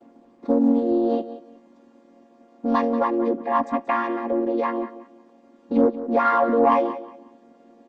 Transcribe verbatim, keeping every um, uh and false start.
พรุ่งนี้มันวันหยุดราชการรู้หรือยังหยุดยาวด้วย